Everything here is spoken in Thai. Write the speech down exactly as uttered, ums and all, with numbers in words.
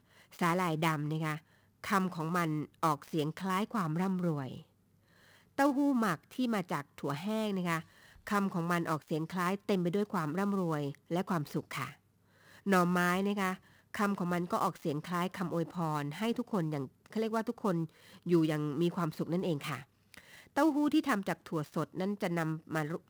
สาหร่ายดำนะคะคำของมันออกเสียงคล้ายความร่ำรวยเต้าหู้หมักที่มาจากถั่วแห้งนะคะคำของมันออกเสียงคล้ายเต็มไปด้วยความร่ำรวยและความสุขค่ะหน่อไม้นะคะคำของมันก็ออกเสียงคล้ายคำอวยพรให้ทุกคนอย่างเขาเรียกว่าทุกคนอยู่อย่างมีความสุขนั่นเองค่ะเต้าหู้ที่ทำจากถั่วสดนั้นจะนำมา